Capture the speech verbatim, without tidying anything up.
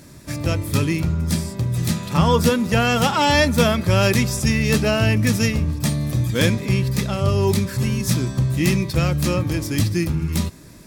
Das Verlies, tausend Jahre Einsamkeit, ich sehe dein Gesicht. Wenn ich die Augen schließe, jeden Tag vermisse ich dich.